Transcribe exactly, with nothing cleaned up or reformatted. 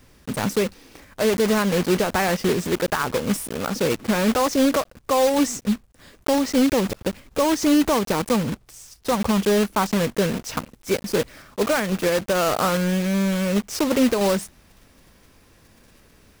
这样，所以而且再加上女主角大概其实是一个大公司嘛，所以可能勾心勾勾勾心斗角，对，勾心斗角这种状况就会发生的更常见，所以我个人觉得，嗯，说不定等我